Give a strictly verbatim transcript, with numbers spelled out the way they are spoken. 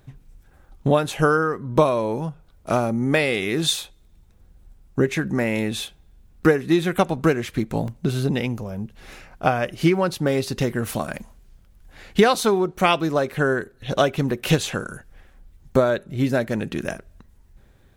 wants her beau, uh, Mays, Richard Mays, Brit- these are a couple British people. This is in England. Uh, he wants Mays to take her flying. He also would probably like her, like him to kiss her, but he's not going to do that.